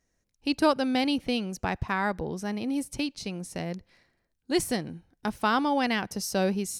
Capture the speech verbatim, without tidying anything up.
He taught them many things by parables, and in his teaching said, "Listen, a farmer went out to sow his